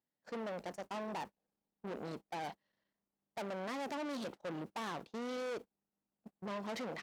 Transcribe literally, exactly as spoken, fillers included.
ขึ้นมันก็จะต้องแบบหงุดหงิดแต่แต่มันน่าจะต้องมีเหตุผลหรือเปล่าที่น้องเขาถึงท